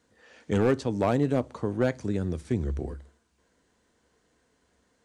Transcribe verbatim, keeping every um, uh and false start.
in order to line it up correctly on the fingerboard.